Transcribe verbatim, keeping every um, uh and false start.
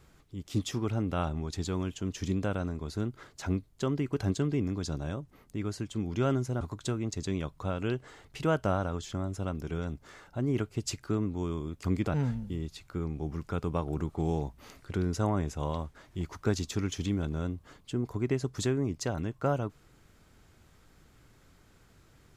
이 긴축을 한다, 뭐 재정을 좀 줄인다라는 것은 장점도 있고 단점도 있는 거잖아요. 근데 이것을 좀 우려하는 사람, 적극적인 재정의 역할을 필요하다라고 주장하는 사람들은 아니 이렇게 지금 뭐 경기도 음. 이 지금 뭐 물가도 막 오르고 그런 상황에서 이 국가 지출을 줄이면은 좀 거기에 대해서 부작용이 있지 않을까라고.